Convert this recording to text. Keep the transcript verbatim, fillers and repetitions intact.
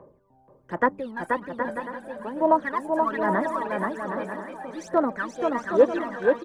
語っていません。今後も話すつもりはない。使徒の関係が消えきる。